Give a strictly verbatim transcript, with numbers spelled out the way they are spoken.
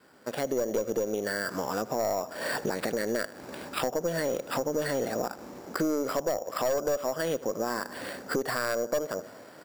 แค่เดือนเดียวคือเดือนมีนาหมอแล้วพอหลังจากนั้นน่ะเขาก็ไม่ให้เขาก็ไม่ให้แล้วอ่ะคือเขาบอกเขาโดยเขาให้เหตุผลว่าคือทางต้นสัง